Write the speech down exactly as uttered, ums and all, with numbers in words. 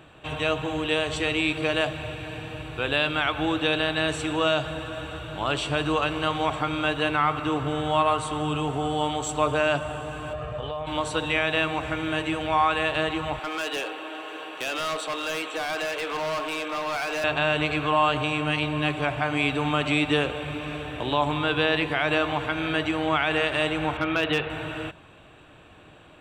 وحده لا شريك له فلا معبود لنا سواه، وأشهد أن محمدًا عبده ورسوله ومصطفاه. اللهم صل على محمد وعلى آل محمد كما صليت على إبراهيم وعلى آل إبراهيم إنك حميد مجيد. اللهم بارك على محمد وعلى آل محمد